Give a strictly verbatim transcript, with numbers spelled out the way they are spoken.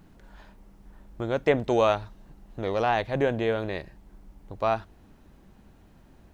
มึงก็เตรียมตัวเหลือเวลาแค่เดือนเดียวเนี่ยถูกปะ